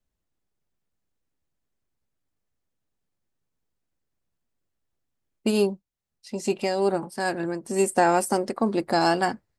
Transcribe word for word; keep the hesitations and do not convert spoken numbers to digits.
Sí, sí, sí, qué duro. O sea, realmente sí está bastante complicada la,